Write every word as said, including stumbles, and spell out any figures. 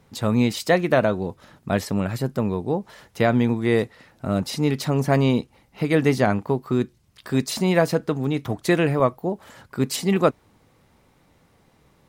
정의의 시작이다라고 말씀을 하셨던 거고 대한민국의 어, 친일 청산이 해결되지 않고 그, 그 친일하셨던 분이 독재를 해왔고 그 친일과